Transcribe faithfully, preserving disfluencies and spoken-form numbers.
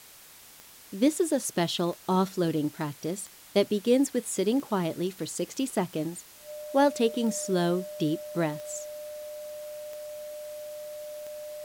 This is a special offloading practice that begins with sitting quietly for sixty seconds while taking slow, deep breaths.